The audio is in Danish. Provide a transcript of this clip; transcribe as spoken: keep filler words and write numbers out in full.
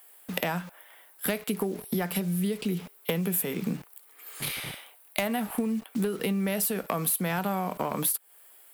er rigtig god. Jeg kan virkelig anbefale den. Anna, hun ved en masse om smerter og om